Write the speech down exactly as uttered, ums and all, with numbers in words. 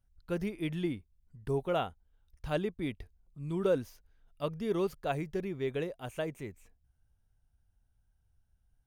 कधी इडली, ढोकळा, थालिपीठ, नूडल्स, अगदी रोज काहीतरी वेगळे असायचेच.